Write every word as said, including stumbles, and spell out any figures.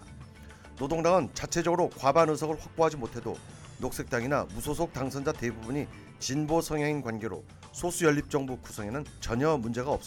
노동당은 자체적으로 과반 의석을 확보하지 못해도 녹색당이나 무소속 당선자 대부분이 진보 성향인 관계로 소수 연립정부 구성에는 전혀 문제가 없습니다.